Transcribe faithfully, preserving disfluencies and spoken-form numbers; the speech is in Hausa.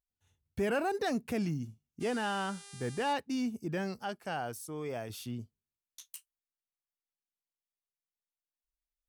Ferarren dankali yana da daɗi idan aka soya shi.